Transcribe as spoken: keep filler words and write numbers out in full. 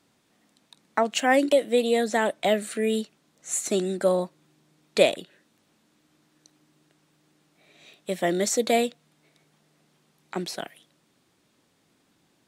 I'll try and get videos out every single day. If I miss a day, I'm sorry.